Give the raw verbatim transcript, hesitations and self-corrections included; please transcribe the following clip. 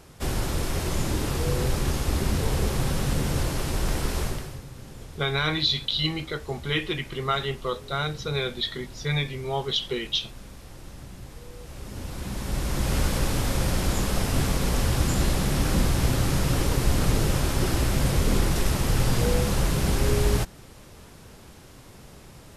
L'analisi chimica completa è di primaria importanza nella descrizione di nuove specie.